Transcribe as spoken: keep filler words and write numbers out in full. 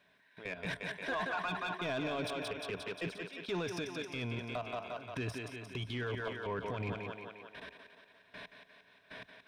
Yeah, yeah, no, it's ridiculous. It's ridiculous in uh, this the year before twenty twenty.